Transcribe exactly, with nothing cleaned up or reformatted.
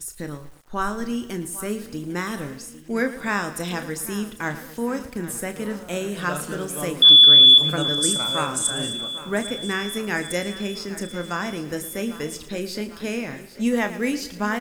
Hospital. Quality and safety matters. We're proud to have received our fourth consecutive A Hospital Safety Grade from the Leapfrog Group, recognizing our dedication to providing the safest patient care. You have reached by